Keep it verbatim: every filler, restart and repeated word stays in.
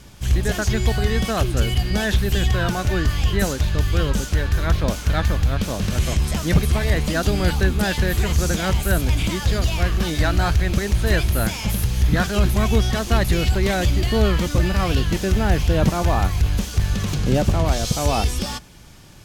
Тебе так легко прилетаться. Знаешь ли ты, что я могу сделать, чтобы было бы тебе хорошо? Хорошо, хорошо, хорошо. Не притворяйся, я думаю, что ты знаешь, что я чертова драгоценность. И черт возьми, я нахрен принцесса. Я могу сказать, что я тебе тоже понравлюсь, и ты знаешь, что я права. Я права, я права.